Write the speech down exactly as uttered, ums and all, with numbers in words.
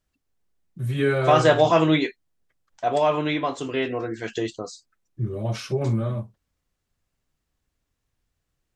Wir, Quasi, er braucht einfach nur, je- er braucht einfach nur jemanden zum Reden, oder wie verstehe ich das? ja, schon, ne?